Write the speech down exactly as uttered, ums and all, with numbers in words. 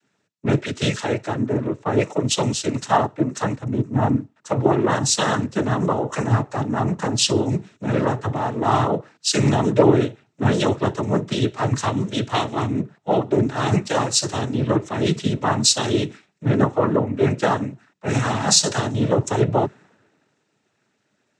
ในพิธีขายการเดินรถไฟขนส่งสินค้าเป็นไทยพาณิชย์นั้นขบวนล้านสร้างจะนำเอาคณะการนำขั้นสูงในรัฐบาลลาวซึ่งนำโดยนายกรัฐมนตรีพันคำวิภาวันออกเดินทางจากสถานีรถไฟที่บางไทรในนครหลวงเวียงจันทร์ไปหาสถานีรถไฟบ